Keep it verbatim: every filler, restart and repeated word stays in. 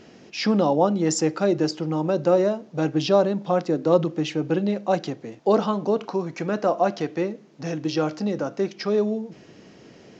Şûna wan Y S K'yê destûrname daye berbijarên Partiya Dad û Pêşvebirinê A K P. Orhan got ku hikûmeta A K P di hilbijartinê de têk çoyê û